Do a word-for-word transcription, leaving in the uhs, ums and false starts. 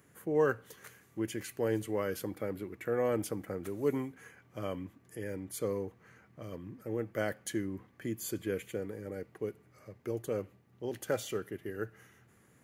before, which explains why sometimes it would turn on, sometimes it wouldn't. Um, and so um, I went back to Pete's suggestion, and I put uh, built a, a little test circuit here